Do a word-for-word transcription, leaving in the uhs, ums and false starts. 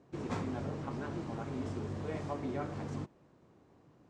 จริงๆเราต้องทำหน้าที่ของเราให้ดีที่สุดเพื่อให้เขามียอดขายสูง